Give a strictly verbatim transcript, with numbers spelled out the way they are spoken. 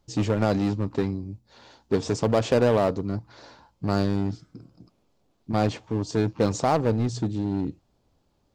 esse jornalismo tem... Deve ser só bacharelado, né? Mas, mas tipo, você pensava nisso de